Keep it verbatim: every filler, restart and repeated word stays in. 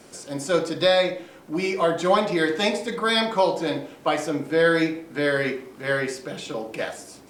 And so today we are joined here, thanks to Graham Colton, by some very, very, very special guests.